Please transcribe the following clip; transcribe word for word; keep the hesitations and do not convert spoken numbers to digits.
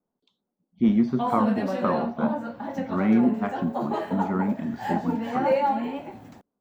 He uses 어, powerful 네, spells that drain action points, injuring and disabling targets.